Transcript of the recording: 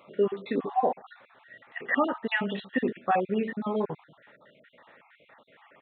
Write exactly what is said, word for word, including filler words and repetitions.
those two ought, it cannot be understood by reason alone.